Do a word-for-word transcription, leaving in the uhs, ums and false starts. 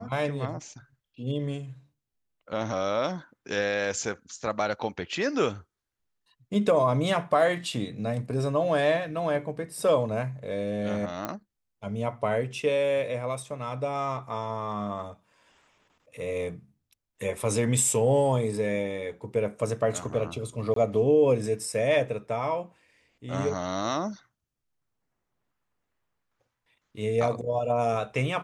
que Mine, massa. time. Aham. É, você trabalha competindo? Então, a minha parte na empresa não é, não é competição, né? É, Aham. a minha parte é, é relacionada a, a, é, fazer missões, é, coopera- fazer partes Aham. cooperativas com jogadores, etc, tal. E, eu- Aham. e Ah, agora tem a